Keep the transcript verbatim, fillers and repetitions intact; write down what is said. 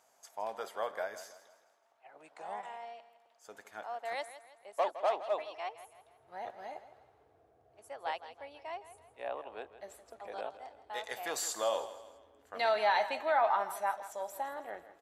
Let's follow this road, guys. Where are we going? Right. So the cat. Oh, there is. Is oh, it oh, lagging oh. for you guys? What? What? Is it lagging for you guys? Yeah, a little bit. It's okay, a little though. Bit? Okay. It, it feels slow. No, me. yeah, I think we're on Soul Sand or